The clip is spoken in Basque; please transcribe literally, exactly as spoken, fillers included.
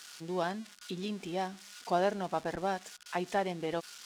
Munduan, ilintia, koaderno paper bat, aitaren bero.